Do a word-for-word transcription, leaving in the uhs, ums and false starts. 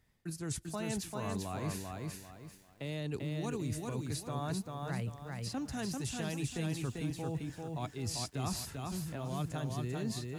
There's plans, there's plans for, our life, for our life, and, and what are we what focused, are we focused on? on? Right, right. Sometimes, Sometimes the shiny, the shiny things for people, people are, is stuff, stuff, and a lot of times, it, is. it is.